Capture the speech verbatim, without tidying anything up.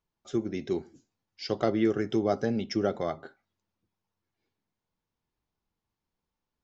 batzuk ditu, soka bihurritu baten itxurakoak.